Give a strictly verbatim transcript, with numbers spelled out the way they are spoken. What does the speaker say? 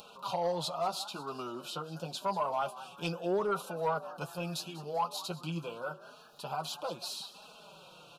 calls us to remove certain things from our life in order for the things he wants to be there to have space.